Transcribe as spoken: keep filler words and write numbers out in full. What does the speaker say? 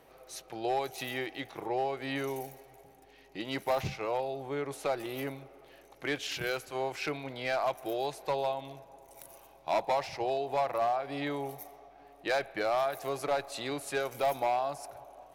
с плотью и кровью, и не пошел в Иерусалим к предшествовавшим мне апостолам, а пошел в Аравию и опять возвратился в Дамаск,